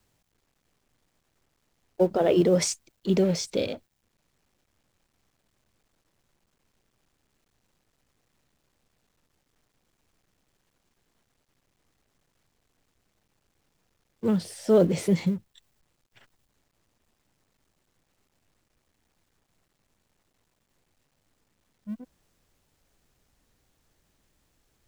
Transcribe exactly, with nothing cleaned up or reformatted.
ここから移動し、移動して、まあそうですね。